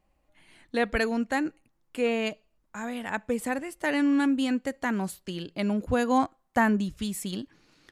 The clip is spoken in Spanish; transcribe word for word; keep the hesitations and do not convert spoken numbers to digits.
Le preguntan que, a ver, a pesar de estar en un ambiente tan hostil, en un juego tan difícil,